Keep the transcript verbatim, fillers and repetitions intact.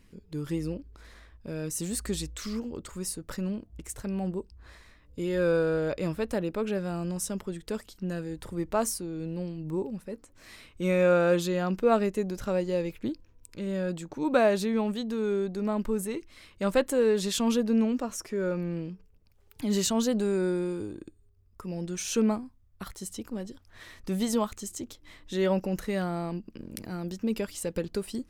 de raison. Euh, c'est juste que j'ai toujours trouvé ce prénom extrêmement beau. Et, euh, et en fait, à l'époque, j'avais un ancien producteur qui n'avait trouvé pas ce nom beau, en fait. Et euh, j'ai un peu arrêté de travailler avec lui. Et euh, du coup, bah, j'ai eu envie de, de m'imposer. Et en fait, euh, j'ai changé de nom parce que euh, j'ai changé de, comment, de chemin artistique, on va dire, de vision artistique. J'ai rencontré un, un beatmaker qui s'appelle Tofi,